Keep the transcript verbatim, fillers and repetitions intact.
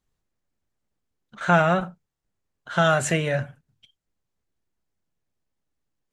हाँ हाँ, सही है।